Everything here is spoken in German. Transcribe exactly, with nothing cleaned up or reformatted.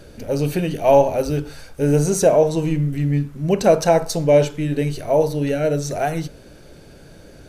Also finde ich auch. Also das ist ja auch so wie, wie mit Muttertag zum Beispiel, denke ich auch so, ja, das ist eigentlich